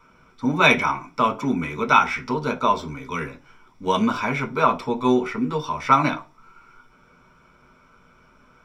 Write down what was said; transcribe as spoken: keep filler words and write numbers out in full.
从外长到驻美国大使都在告诉美国人，我们还是不要脱钩，什么都好商量。